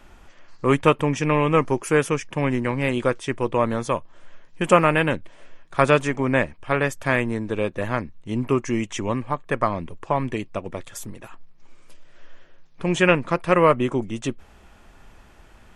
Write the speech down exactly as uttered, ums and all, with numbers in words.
로이터 통신은 오늘 복수의 소식통을 인용해 이같이 보도하면서 휴전안에는 가자지구 내 팔레스타인인들에 대한 인도주의 지원 확대 방안도 포함되어 있다고 밝혔습니다. 통신은 카타르와 미국, 이집트,